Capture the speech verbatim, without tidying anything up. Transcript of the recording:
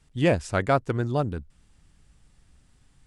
Yes, I got them in London.